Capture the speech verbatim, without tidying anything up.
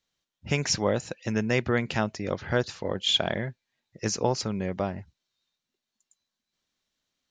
Hinxworth, in the neighbouring county of Hertfordshire, is also nearby.